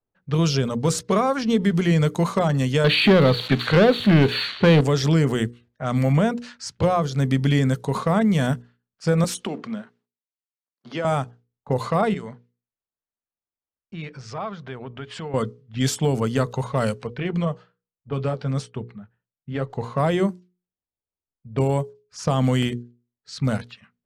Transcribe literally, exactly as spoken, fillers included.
Дружина, бо справжнє біблійне кохання, я ще раз підкреслюю цей важливий момент, справжнє біблійне кохання – це наступне. Я кохаю, і завжди от до цього дієслова «я кохаю» потрібно додати наступне. Я кохаю до самої смерті.